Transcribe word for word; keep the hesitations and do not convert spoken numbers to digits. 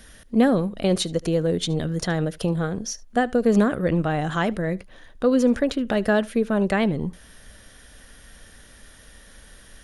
"No," answered the theologian of the time of King Hans. "That book is not written by a Heiberg, but was imprinted by Godfrey von Geiman."